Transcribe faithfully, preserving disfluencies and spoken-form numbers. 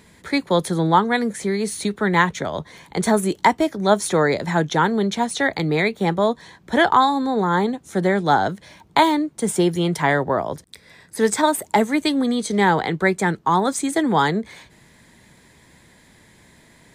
prequel to the long-running series Supernatural, and tells the epic love story of how John Winchester and Mary Campbell put it all on the line for their love and to save the entire world. So to tell us everything we need to know and break down all of season one,